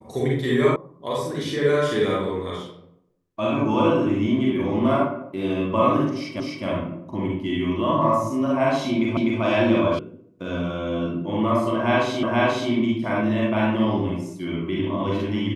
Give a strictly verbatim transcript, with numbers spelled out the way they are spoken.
komik geliyor. Aslında işe yarayan şeyler de onlar. Abi bu arada dediğin gibi onlar e, bana da küçükken, küçükken komik geliyordu ama aslında her şeyin bir, bir hayalle var. E, ondan sonra her şeyin her şeyin bir kendine ben ne olmak istiyorum, benim amacım ne